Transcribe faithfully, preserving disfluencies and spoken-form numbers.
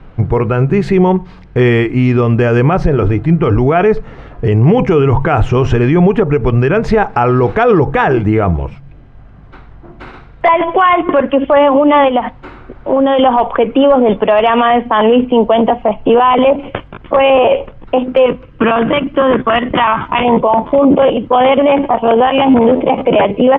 importantísimo, eh, y donde además en los distintos lugares, en muchos de los casos, se le dio mucha preponderancia al local local, digamos. Tal cual, porque fue una de las, uno de los objetivos del programa de San Luis cincuenta Festivales, fue este proyecto de poder trabajar en conjunto y poder desarrollar las industrias creativas